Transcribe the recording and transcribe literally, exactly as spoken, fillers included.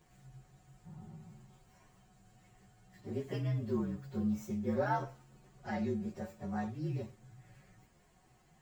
Рекомендую, кто не собирал, а любит автомобили,